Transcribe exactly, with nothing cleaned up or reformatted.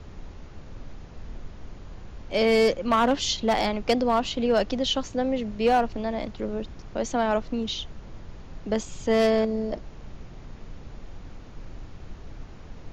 أه معرفش، لا يعني بجد معرفش ليه، واكيد الشخص ده مش بيعرف ان انا انتروفيرت، هو لسه ما يعرفنيش. بس أه